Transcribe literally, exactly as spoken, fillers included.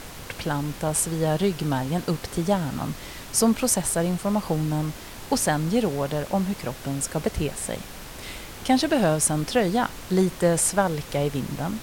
fortplantas via ryggmärgen upp till hjärnan som processar informationen och sen ger order om hur kroppen ska bete sig. Kanske behövs en tröja, lite svalka i vinden